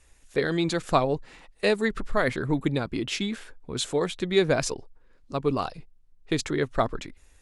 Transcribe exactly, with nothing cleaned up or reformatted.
Fair means are foul. Every proprietor who could not be a chief was forced to be a vassal. Labulai, History of Property.